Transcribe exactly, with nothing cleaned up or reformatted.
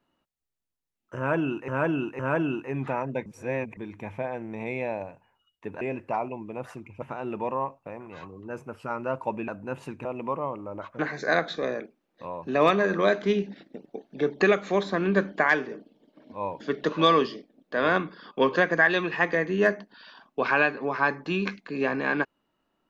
هل هل هل انت عندك ذات بالكفاءة ان هي تبقى هي للتعلم بنفس الكفاءة اللي بره، فاهم؟ يعني الناس نفسها عندها قابلية بنفس الكفاءة اللي بره ولا لا؟ انا هسألك سؤال. اه. لو انا دلوقتي جبت لك فرصة ان انت تتعلم اه. في التكنولوجي، اه. تمام، وقلت لك اتعلم الحاجة ديت، وهل- وهديك يعني انا